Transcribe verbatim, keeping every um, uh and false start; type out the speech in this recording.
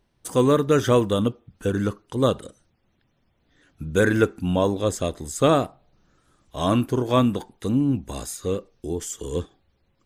Başqalar da жалданып бірлік қылады. Бірлік малға сатылса, антұрғандықтың басы осы.